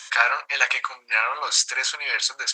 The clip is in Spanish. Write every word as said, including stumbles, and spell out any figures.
en la que combinaron los tres universos de